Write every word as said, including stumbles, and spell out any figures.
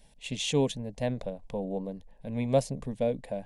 She's short in the temper, poor woman, and we mustn't provoke her.